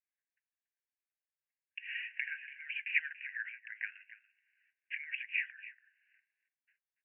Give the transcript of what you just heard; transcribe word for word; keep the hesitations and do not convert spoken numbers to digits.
Because it's more secure to put your own gun. It's more secure.